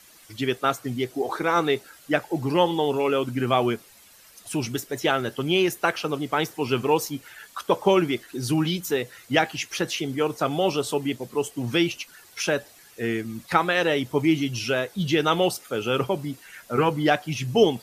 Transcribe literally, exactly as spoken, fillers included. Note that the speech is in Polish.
w dziewiętnastym wieku ochrany, jak ogromną rolę odgrywały służby specjalne. To nie jest tak, szanowni państwo, że w Rosji ktokolwiek z ulicy, jakiś przedsiębiorca może sobie po prostu wyjść przed kamerę i powiedzieć, że idzie na Moskwę, że robi, robi jakiś bunt.